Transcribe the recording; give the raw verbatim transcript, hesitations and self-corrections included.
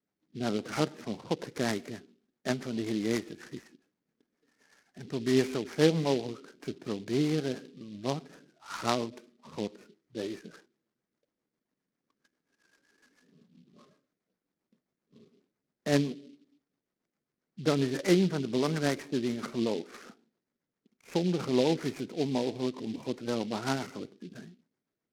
naar het hart van God te kijken en van de Heer Jezus Christus. En probeer zoveel mogelijk te proberen, wat houdt God bezig? En dan is een van de belangrijkste dingen geloof. Zonder geloof is het onmogelijk om God welbehagelijk te zijn.